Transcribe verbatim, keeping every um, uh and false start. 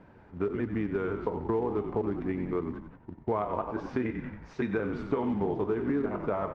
that maybe the sort of broader public in England would quite like to see see them stumble. So they really have to have